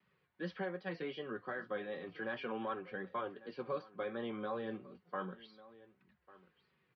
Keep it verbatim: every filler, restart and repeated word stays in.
This privatization, required by the International Monetary Fund, is opposed by many Malian farmers.